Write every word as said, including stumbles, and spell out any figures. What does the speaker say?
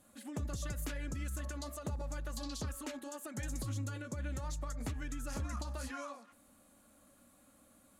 Ich wohl unterschätzt, der M D ist echt der Monster, laber weiter so ne Scheiße und du hast ein Besen zwischen deine beiden Arschbacken, so wie dieser Harry Potter hier.